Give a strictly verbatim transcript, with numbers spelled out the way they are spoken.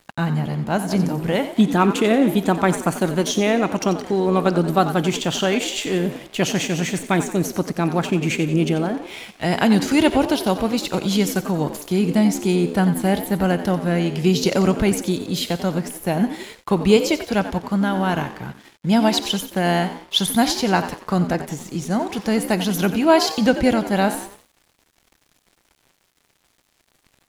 Ania Rembas, dzień dobry. Witam Cię, witam Państwa serdecznie na początku nowego dwa tysiące dwudziestego szóstego. Cieszę się, że się z Państwem spotykam właśnie dzisiaj w niedzielę. Aniu, Twój reportaż to opowieść o Izie Sokołowskiej, gdańskiej tancerce baletowej, gwieździe europejskiej i światowych scen, kobiecie, która pokonała raka. Miałaś przez te szesnaście lat kontakt z Izą? Czy to jest tak, że zrobiłaś i dopiero teraz